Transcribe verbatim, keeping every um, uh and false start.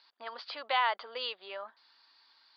It was too bad to leave you.